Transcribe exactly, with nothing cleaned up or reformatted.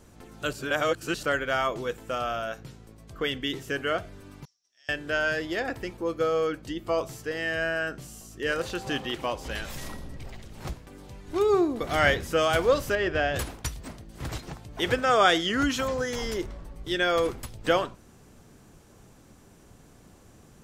So Alex started out with uh, Queen beat Syndra. And uh, yeah, I think we'll go default stance. Yeah, let's just do default stance. Woo! Alright, so I will say that even though I usually, you know, don't